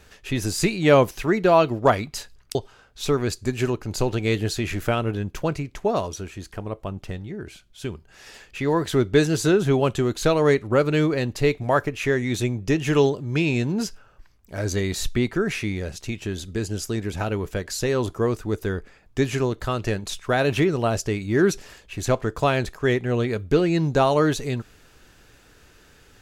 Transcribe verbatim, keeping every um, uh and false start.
She's the C E O of Three Dog Right, service digital consulting agency she founded in twenty twelve, so she's coming up on ten years soon. She works with businesses who want to accelerate revenue and take market share using digital means. As a speaker, she uh, teaches business leaders how to affect sales growth with their digital content strategy. In the last eight years, she's helped her clients create nearly a billion dollars in